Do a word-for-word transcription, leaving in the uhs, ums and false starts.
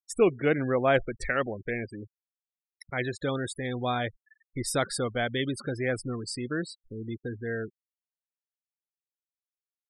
still good in real life, but terrible in fantasy. I just don't understand why he sucks so bad. Maybe it's because he has no receivers. Maybe because they're